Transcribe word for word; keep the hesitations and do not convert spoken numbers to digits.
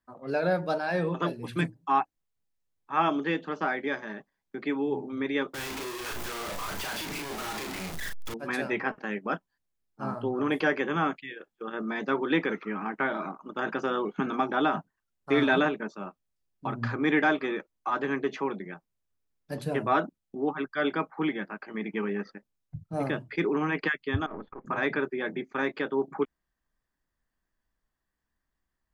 हाँ, लग रहा है बनाए हो मतलब पहले। उसमें आ, हाँ मुझे थोड़ा सा आइडिया है, क्योंकि वो हम्म, मेरी अब- जो चाची थी वो बनाती थी, तो मैंने अच्छा। देखा था एक बार। हाँ, हाँ तो हाँ उन्होंने क्या किया था ना कि जो है मैदा को लेकर के आटा, मतलब हल्का सा उसमें नमक डाला, तेल हाँ। डाला हल्का सा, और हम्म, खमीर डाल के आधे घंटे छोड़ दिया। अच्छा। उसके बाद वो हल्का हल्का फूल गया था खमीर की वजह से। ठीक है, हाँ। फिर उन्होंने क्या किया ना, उसको फ्राई कर दिया, डीप फ्राई किया, तो वो फूल